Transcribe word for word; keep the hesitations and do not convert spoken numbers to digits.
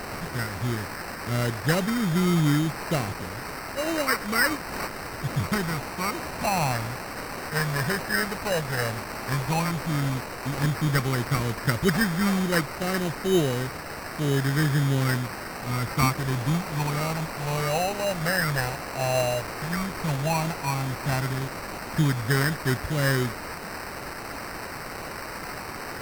Got here. Uh, W V U soccer. Alright, mate. The first time in the history of the program is going to the N C double A College Cup, which is the, like, Final Four for Division One uh, soccer. They beat Loyola, Loyola Marymount uh, three to one on Saturday to advance. They play